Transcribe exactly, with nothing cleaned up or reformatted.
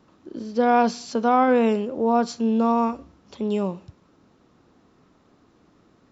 Здравствуй, was not new.